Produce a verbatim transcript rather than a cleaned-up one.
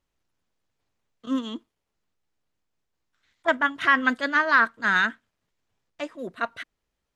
อืมแต่บางพันธุ์มันก็น่ารักนะไอหูพับ